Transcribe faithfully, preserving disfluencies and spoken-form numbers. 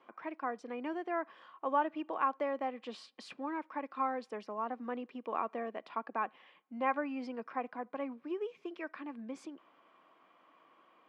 credit cards. And I know that there are a lot of people out there that are just sworn off credit cards. There's a lot of money people out there that talk about never using a credit card, but I really think you're kind of missing